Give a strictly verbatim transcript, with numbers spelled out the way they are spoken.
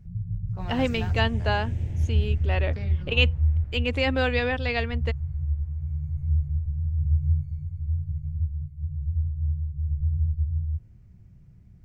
Ay, me encanta. Sí, claro. En, Pero, e- en este día me volví a ver legalmente.